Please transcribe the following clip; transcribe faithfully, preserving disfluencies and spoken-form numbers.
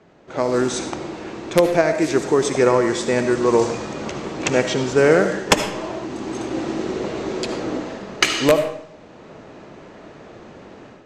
colors. Tow package, of course, you get all your standard little connections there. Love